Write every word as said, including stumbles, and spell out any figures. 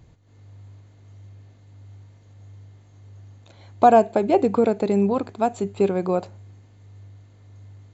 парад победы город оренбург двадцать первый год